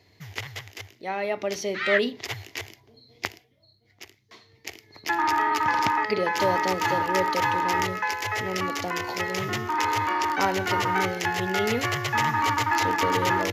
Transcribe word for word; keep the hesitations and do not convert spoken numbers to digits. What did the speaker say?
Ya, ya aparece Tori. Criatura tan terrible torturando un alma tan joven. Ah, no tengo miedo de mi niño. Soy Tori.